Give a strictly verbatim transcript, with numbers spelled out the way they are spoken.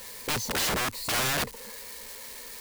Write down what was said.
This backside.